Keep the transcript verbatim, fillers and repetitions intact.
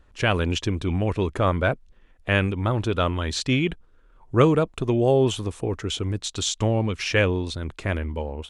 challenged him to mortal combat, and, mounted on my steed, rode up to the walls of the fortress amidst a storm of shells and cannon-balls.